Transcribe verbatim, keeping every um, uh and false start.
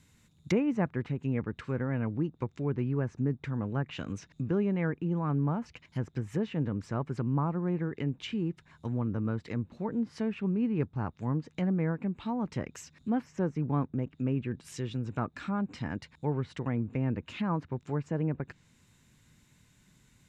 Days after taking over Twitter and a week before the U S midterm elections, billionaire Elon Musk has positioned himself as a moderator-in-chief of one of the most important social media platforms in American politics. Musk says he won't make major decisions about content or restoring banned accounts before setting up a